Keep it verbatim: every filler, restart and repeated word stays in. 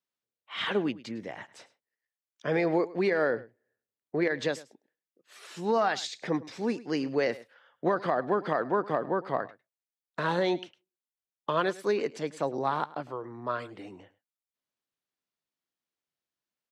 how do we do that? I mean, we're, we are we are just flushed completely with work hard, work hard, work hard, work hard. I think, honestly, it takes a lot of reminding.